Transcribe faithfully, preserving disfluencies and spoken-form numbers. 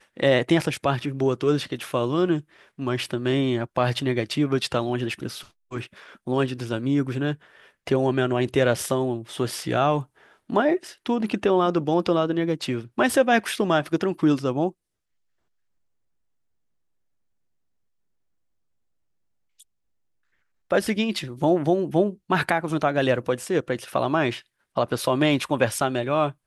É, tem essas partes boas todas que a gente falou, né? Mas também a parte negativa de estar longe das pessoas, longe dos amigos, né? Ter uma menor interação social. Mas tudo que tem um lado bom tem um lado negativo. Mas você vai acostumar, fica tranquilo, tá bom? Faz o seguinte, vamos, vamos, vamos marcar com juntar a galera, pode ser? Pra gente falar mais? Falar pessoalmente, conversar melhor.